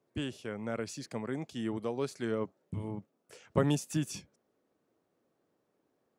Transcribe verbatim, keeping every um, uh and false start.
успехи на российском рынке и удалось ли поместить